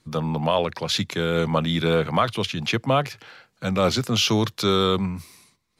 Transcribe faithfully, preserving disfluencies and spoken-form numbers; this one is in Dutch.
de normale klassieke manier gemaakt, zoals je een chip maakt. En daar zit een soort uh,